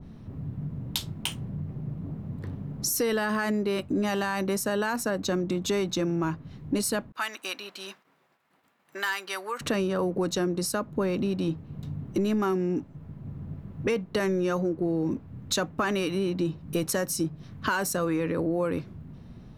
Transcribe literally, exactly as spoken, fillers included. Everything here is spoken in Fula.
Sela hande nyalande salasa jamdi joy jemma ni sappan e ɗiɗi nange wurtan yahugo jamdi sappo e ɗiɗi ni man beddan yahugo chappan e ɗiɗi e tati ha sawere wore.